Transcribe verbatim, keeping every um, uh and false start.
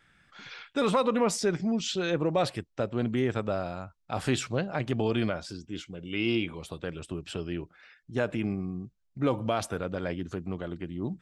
Τέλος πάντων, είμαστε σε ρυθμούς ευρωμπάσκετ. Τα του N B A θα τα αφήσουμε, αν και μπορεί να συζητήσουμε λίγο στο τέλος του επεισοδίου για την blockbuster ανταλλαγή του φετινού καλοκαιριού.